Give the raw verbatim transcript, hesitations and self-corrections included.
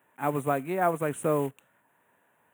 I was like, yeah, I was like, so